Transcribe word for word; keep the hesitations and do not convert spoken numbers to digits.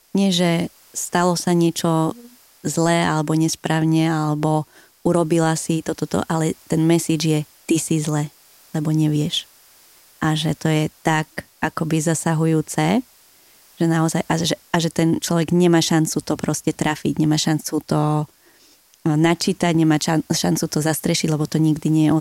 Nie, že stalo sa niečo zlé alebo nesprávne, alebo urobila si toto, to, ale ten message je ty si zle, lebo nevieš. A že to je tak akoby zasahujúce, že naozaj, a že, a že ten človek nemá šancu to proste trafiť, nemá šancu to načítať, nemá šancu to zastrešiť, lebo to nikdy nie je